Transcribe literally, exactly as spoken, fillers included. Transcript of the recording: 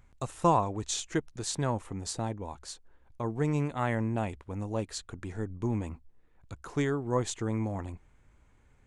A thaw which stripped the snow from the sidewalks, a ringing iron night when the lakes could be heard booming, a clear roistering morning.